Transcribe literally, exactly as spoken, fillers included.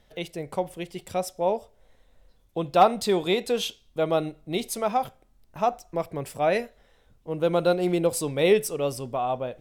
echt den Kopf richtig krass braucht. Und dann theoretisch, wenn man nichts mehr hat, hat, macht man frei. Und wenn man dann irgendwie noch so Mails oder so bearbeiten